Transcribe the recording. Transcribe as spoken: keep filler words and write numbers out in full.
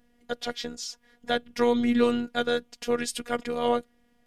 attractions that draw millions other tourists to come to our